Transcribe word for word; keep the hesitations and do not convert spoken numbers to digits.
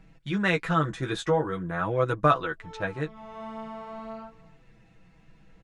You may come to the storeroom now, or the butler can take it.